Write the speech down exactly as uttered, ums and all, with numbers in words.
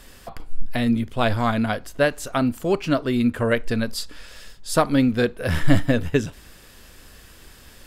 and you play higher notes. That's unfortunately incorrect, and it's something that there's